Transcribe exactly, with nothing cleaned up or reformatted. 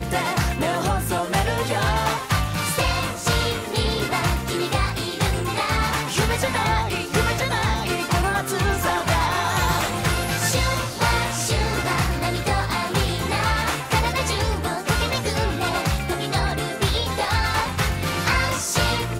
目を細めるよ。ステージには君がいるんだ。夢じゃない夢じゃないこの暑さだ。シュワシュワ波とアリーナ体中を駆け巡れ飛び乗るビート。明日